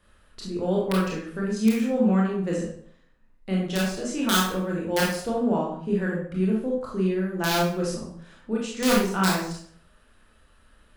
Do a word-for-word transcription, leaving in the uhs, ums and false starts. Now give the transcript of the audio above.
to the old orchard for his usual morning visit, and just as he hopped over the old stone wall, he heard a beautiful, clear, loud whistle, which drew his eyes